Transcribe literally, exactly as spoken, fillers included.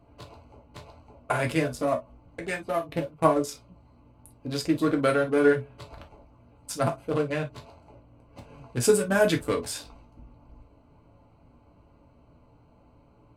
I can't stop. I can't stop. Can't pause. It just keeps looking better and better. It's not filling in. This isn't magic, folks.